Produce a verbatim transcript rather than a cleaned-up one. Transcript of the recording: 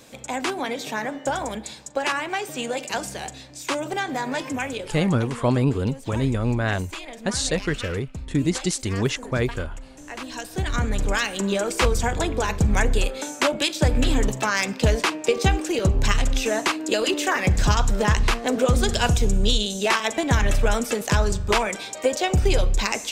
Everyone is trying to bone, but I might see like Elsa, swerving on them like Mario. Came over from England when a young man, as secretary to this distinguished Quaker. I be hustling on the grind, yo, so it's hard like black market. Yo, bitch like me hard to find, cause bitch I'm Cleopatra. Yo, we trying to cop that. Them girls look up to me, yeah, I've been on a throne since I was born. Bitch I'm Cleopatra.